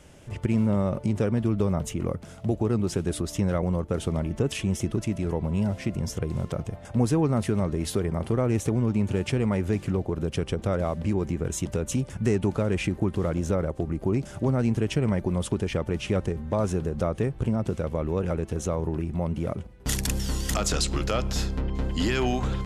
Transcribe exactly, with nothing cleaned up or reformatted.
prin intermediul donațiilor, bucurându-se de susținerea unor personalități și instituții din România și din străinătate. Muzeul Național de Istorie Naturală este unul dintre cele mai vechi locuri de cercetare a biodiversității, de educare și culturalizare a publicului, una dintre cele mai cunoscute și apreciate baze de date prin atâtea valori ale tezaurului mondial. Ați ascultat Eu